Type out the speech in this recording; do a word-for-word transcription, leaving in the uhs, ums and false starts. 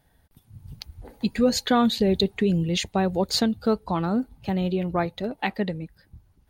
It was translated to English by Watson Kirkconnell, Canadian writer, academic.